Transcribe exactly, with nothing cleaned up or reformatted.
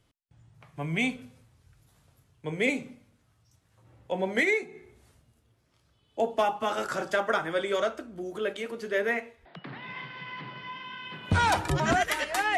Mummy mummy ओ mummy ओ पापा का खर्चा बढ़ाने वाली औरत, भूख लगी है कुछ दे दे।